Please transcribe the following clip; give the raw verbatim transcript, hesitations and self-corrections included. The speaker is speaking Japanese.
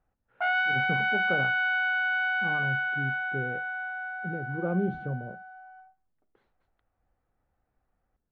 でそこからあの聞いて、ね、グラミー賞も